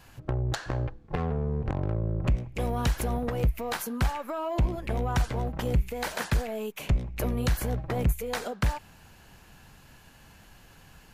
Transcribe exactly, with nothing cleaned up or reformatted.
No, I don't wait for tomorrow. No, I won't give it a break. Don't need to beg, steal, or borrow.